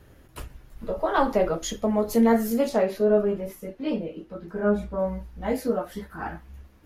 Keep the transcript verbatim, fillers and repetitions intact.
Dokonał tego przy pomocy nadzwyczaj surowej dyscypliny i pod groźbą najsurowszych kar